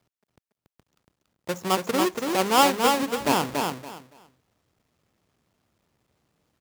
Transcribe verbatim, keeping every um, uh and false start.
Посмотреть канал Дагестан.